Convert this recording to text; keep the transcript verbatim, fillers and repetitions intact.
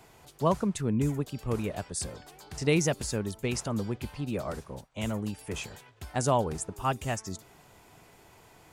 Welcome to a new Wikipedia episode. Today's episode is based on the Wikipedia article, Anna Lee Fisher. As always, the podcast is